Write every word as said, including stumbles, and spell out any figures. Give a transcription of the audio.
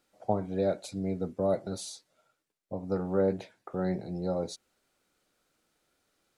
pointed out to me the brightness of the red, green and yellow